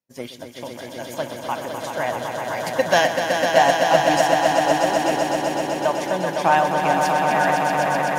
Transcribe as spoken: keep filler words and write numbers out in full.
Of children. That's like a popular strategy, right? that, that, that abusive people will do. They'll turn their child against a parent.